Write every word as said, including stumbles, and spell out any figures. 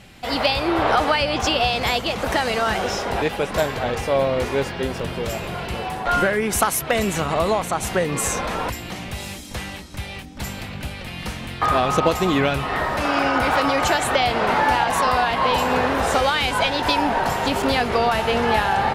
Event of Y O G and I get to come and watch. The first time I saw girls playing soccer. Very suspense, a lot of suspense. Uh, I'm supporting Iran. Mm, with a neutral stand, yeah, so I think so long as any team gives me a goal, I think, yeah.